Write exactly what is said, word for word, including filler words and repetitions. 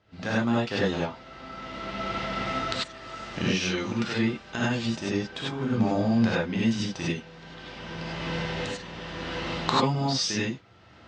Dhammakaya. Je voudrais inviter tout le monde à méditer. Commencez